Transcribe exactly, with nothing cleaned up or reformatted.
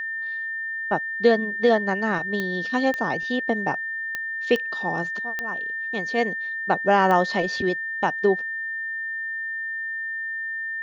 แบบเดือนเดือนนั้นอ่ะมีค่าใช้จ่ายที่เป็นแบบฟิกคอสเท่าไหร่อย่างเช่นแบบเวลาเราใช้ชีวิตแบบดู